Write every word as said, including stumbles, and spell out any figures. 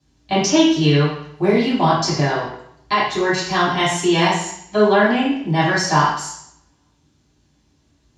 and take you where you want to go. At Georgetown S C S, the learning never stops.